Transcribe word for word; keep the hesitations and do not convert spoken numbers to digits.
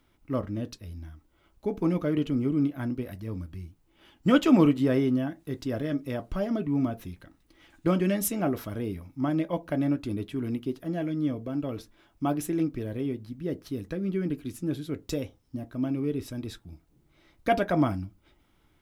lor net ei nam. Kopo ne ok ayude to ng'euru ni an be ajawo Mabei. Nyocho moro ji ahinya e T R M e apaya maduong' mar Thika. Donjo ne en siling aluf ariyo mane ok aneno tiende chulo nikech anyalo nyiewo bundles mag siling piero ariyo G B achiel tawinjo wende Christina Suso te nyaka mane were Sunday school. Kata kamano,